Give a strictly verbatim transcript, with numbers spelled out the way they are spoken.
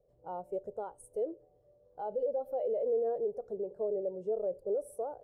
في قطاع ستيم، بالإضافة إلى أننا ننتقل من كوننا مجرد منصة